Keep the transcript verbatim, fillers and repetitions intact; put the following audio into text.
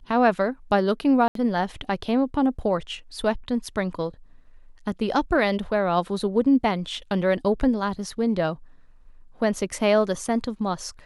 However, by looking right and left, I came upon a porch, swept and sprinkled, at the upper end whereof was a wooden bench under an open lattice window, whence exhaled a scent of musk.